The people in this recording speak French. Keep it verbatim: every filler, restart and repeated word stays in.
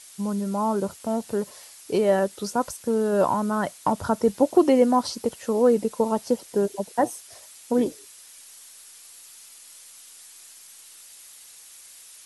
monuments, leurs temples et euh, tout ça, parce que on a emprunté beaucoup d'éléments architecturaux et décoratifs de la Grèce. Oui,